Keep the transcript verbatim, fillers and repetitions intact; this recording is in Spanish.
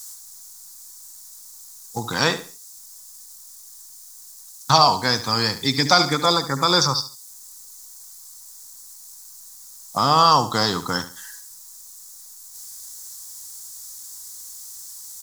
Ok. Ah, ok, está bien. ¿Y qué tal? ¿Qué tal? ¿Qué tal esas? Ah, ok, ok.